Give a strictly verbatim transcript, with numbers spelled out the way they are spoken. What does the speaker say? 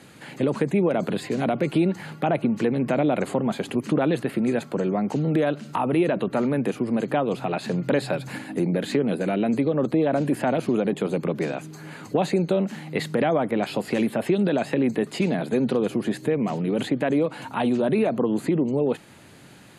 El objetivo era presionar a Pekín para que implementara las reformas estructurales definidas por el Banco Mundial, abriera totalmente sus mercados a las empresas e inversiones del Atlántico Norte y garantizara sus derechos de propiedad. Washington esperaba que la socialización de las élites chinas dentro de su sistema universitario ayudaría a producir un nuevo